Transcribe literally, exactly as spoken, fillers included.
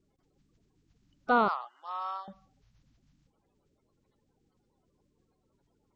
大妈